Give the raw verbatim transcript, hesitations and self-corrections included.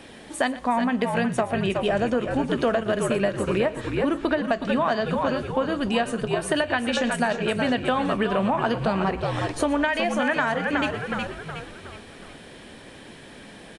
and common difference of an A P I. அதாவது ஒரு கூட்டு தொடர் வரிசையில் இருக்கக்கூடிய உறுப்புகள் பற்றியும் அதற்கு பொது வித்தியாசத்துக்கும் சில கண்டிஷன்ஸ்லாம் இருக்குது. எப்படி இந்த டேர்ம் எழுதுறோமோ அதுக்கு தகுந்த மாதிரி. ஸோ முன்னாடியே சொன்ன நான் அரித்மெட்டிக்